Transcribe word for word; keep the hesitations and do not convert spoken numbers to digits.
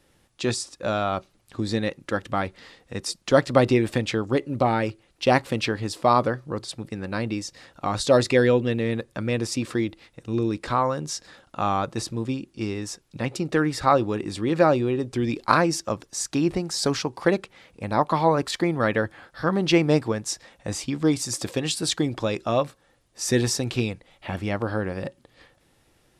just uh, who's in it, directed by, it's directed by David Fincher, written by Jack Fincher, his father, wrote this movie in the nineties. Uh, stars Gary Oldman and Amanda Seyfried and Lily Collins. Uh, this movie is nineteen thirties Hollywood is reevaluated through the eyes of scathing social critic and alcoholic screenwriter Herman J. Mankiewicz as he races to finish the screenplay of Citizen Kane. Have you ever heard of it?